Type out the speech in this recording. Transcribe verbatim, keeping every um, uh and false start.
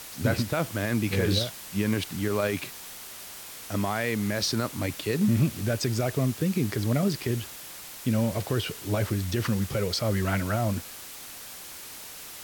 That's tough, man, because yeah, yeah. you understand, you're like, am I messing up my kid? Mm-hmm. That's exactly what I'm thinking. Because when I was a kid, you know, of course, life was different. We played outside, we ran around.